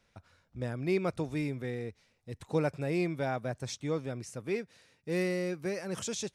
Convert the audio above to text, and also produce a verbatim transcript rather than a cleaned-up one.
המאמנים הטובים ואת כל התנאים והתשתיות והמסביב, ואני חושב